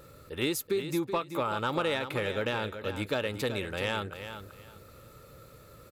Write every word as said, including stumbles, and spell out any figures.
Respect दिवपाक कळना मरे ह्या खेळगड्यांक अधिकाऱ्यांच्या निर्णयांक.